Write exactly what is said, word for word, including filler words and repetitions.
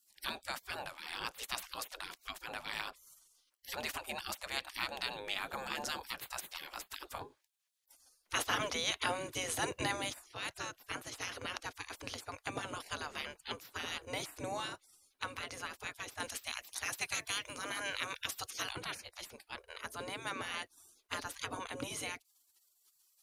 Frank Pfaff-Vanderweyer hat sich das ausgedacht. Pfaff-Vanderweyer, haben die von Ihnen ausgewählten Alben denn mehr gemeinsam als das Terrorist-Album? Das haben die. Ähm, die sind nämlich heute, zwanzig Jahre nach der Veröffentlichung, immer noch relevant. Und zwar nicht nur, ähm, weil die so erfolgreich sind, dass die als Klassiker gelten, sondern ähm, aus total unterschiedlichen Gründen. Also nehmen wir mal äh, das Album Amnesiac.